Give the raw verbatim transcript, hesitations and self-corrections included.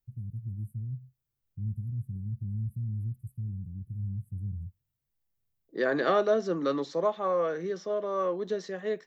نطلع الرحلة دي سوا ونتعرف على الأماكن، لأن أنا فعلًا ما زُرتش تايلاند قبل كده ونفسي أزورها. يعني آه لازم، لإنه الصراحة هي صارة وجهة سياحية